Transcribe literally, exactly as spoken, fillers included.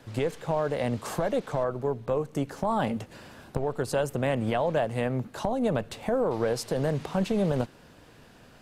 Gift card and credit card were both declined. The worker says the man yelled at him, calling him a terrorist, and then punching him in the